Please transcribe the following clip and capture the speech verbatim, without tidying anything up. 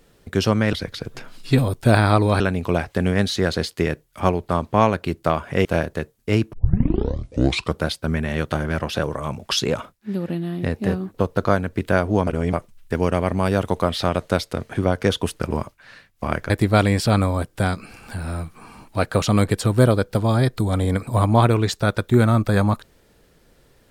Kyllä se on meillä sekset. Joo, tähän haluaa niin lähtenyt ensisijaisesti, että halutaan palkita, ei, että, että ei koska tästä menee jotain veroseuraamuksia. Juuri näin, et, et, totta kai ne pitää huomioida. Ja voidaan varmaan Jarkko kanssa saada tästä hyvää keskustelua paikalla. Heti väliin sanoo, että äh, vaikka sanoinkin, että se on verotettavaa etua, niin onhan mahdollista, että työnantaja maksaa